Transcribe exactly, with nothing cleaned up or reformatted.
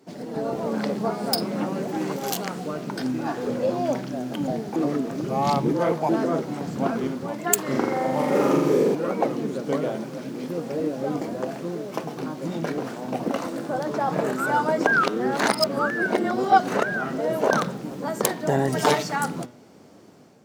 Tara